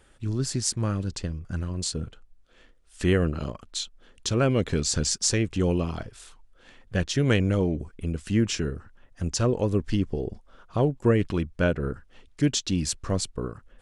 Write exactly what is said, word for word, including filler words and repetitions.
Ulysses smiled at him and answered, "Fear not. Telemachus has saved your life, that you may know in the future and tell other people how greatly better good deeds prosper